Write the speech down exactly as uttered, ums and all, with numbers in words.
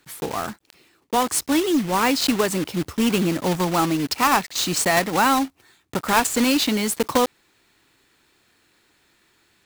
before. While explaining why she wasn't completing an overwhelming task, she said, well, procrastination is the closest.